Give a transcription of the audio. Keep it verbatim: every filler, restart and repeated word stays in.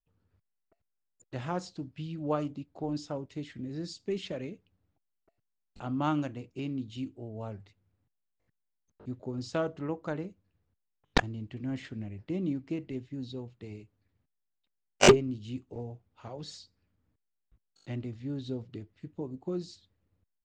there has to be wide consultation, especially among the N G O world. You consult locally and internationally. Then you get the views of the N G O house and the views of the people, because